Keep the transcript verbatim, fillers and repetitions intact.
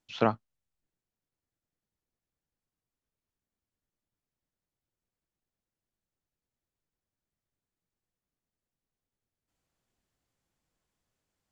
بسرعة.